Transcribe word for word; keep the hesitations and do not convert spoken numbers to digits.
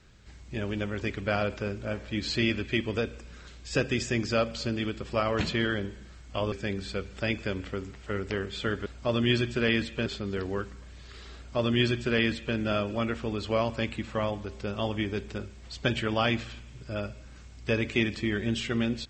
You know, we never think about it. That if you see the people that set these things up, Cindy with the flowers here and all the things, uh, thank them for for their service. All the music today has been in their work. All the music today has been uh, wonderful as well. Thank you for all that, uh, all of you that uh, spent your life uh, dedicated to your instruments.